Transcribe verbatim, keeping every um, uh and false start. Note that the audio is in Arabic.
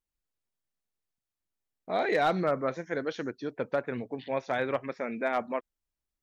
اه يا عم، بسافر يا باشا بالتويوتا بتاعتي لما اكون في مصر عايز اروح مثلا دهب،